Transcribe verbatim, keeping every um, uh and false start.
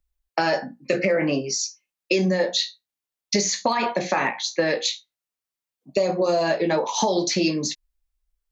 uh, the Pyrenees, in that despite the fact that there were, you know, whole teams